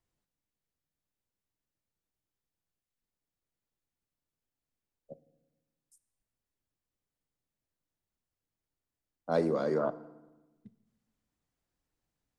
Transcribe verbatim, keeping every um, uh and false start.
ايوه ايوه.